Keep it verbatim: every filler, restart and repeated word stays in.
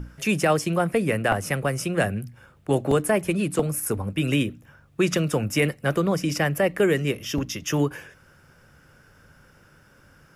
聚焦新冠肺炎的相关新闻，我国再添一宗死亡病例。卫生总监拿多诺西山在个人脸书指出，